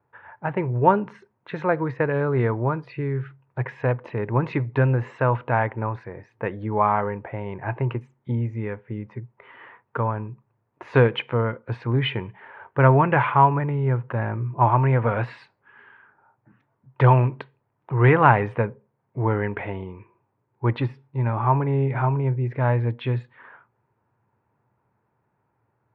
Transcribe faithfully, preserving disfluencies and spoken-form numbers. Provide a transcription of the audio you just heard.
I think once, just like we said earlier, once you've accepted, once you've done the self-diagnosis that you are in pain, I think it's easier for you to go and search for a solution. But I wonder how many of them, or how many of us, don't realize that we're in pain. We're just, you know, how many, how many of these guys are just